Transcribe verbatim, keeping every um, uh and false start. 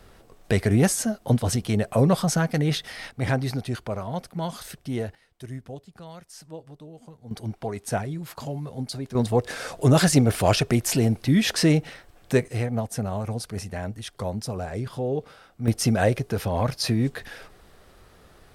begrüßen. Und was ich Ihnen auch noch sagen kann, ist, wir haben uns natürlich parat gemacht für die drei Bodyguards, die hier kommen und, und Polizeiaufkommen und so weiter und so fort. Und nachher sind wir fast ein bisschen enttäuscht gewesen. Der Herr Nationalratspräsident ist ganz allein gekommen mit seinem eigenen Fahrzeug.